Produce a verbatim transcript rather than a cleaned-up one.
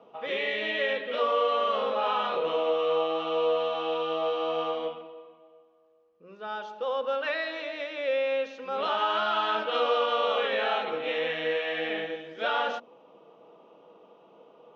Zašto bleš mlado jak dnes? Zašto